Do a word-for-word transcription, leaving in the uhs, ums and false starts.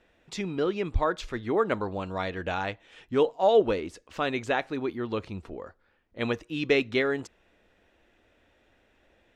two million parts for your number one ride or die, you'll always find exactly what you're looking for. And with eBay Guarantee